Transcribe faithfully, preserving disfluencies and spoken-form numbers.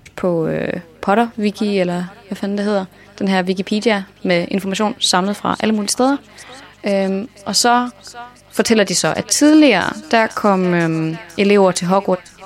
på øh, Potter-wiki, eller hvad fanden det hedder. Den her Wikipedia med information samlet fra alle mulige steder. Øhm, og så fortæller de så, at tidligere, der kom øhm, elever til Hogwarts